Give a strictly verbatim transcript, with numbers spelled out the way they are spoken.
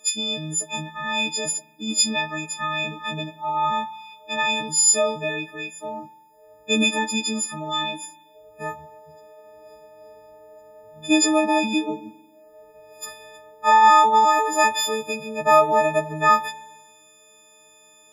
Teams and I just each and every time I'm in awe, and I am so very grateful. They make our teachings come alive. Here's a word about you. Ah, uh, well, I was actually thinking about what it is not.